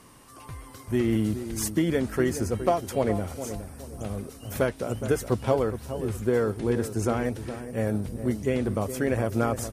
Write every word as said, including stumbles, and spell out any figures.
The speed increase is about twenty knots. Um, in fact, uh, this propeller is their latest design, and we gained about three and a half knots